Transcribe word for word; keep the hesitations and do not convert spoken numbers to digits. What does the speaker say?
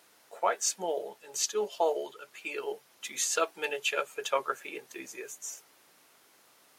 quite small and still hold appeal to sub-miniature photography enthusiasts.